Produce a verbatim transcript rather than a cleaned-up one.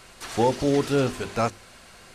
Vorbote für das